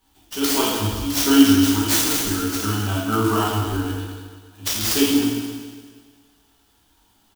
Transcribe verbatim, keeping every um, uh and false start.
just like complete strangers were to sister during that nerve-wracking period, and she's taken